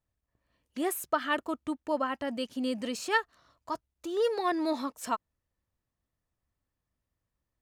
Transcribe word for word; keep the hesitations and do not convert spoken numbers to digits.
यस पाहाडको टुप्पोबाट देखिने दृश्य कति मनमोहक छ!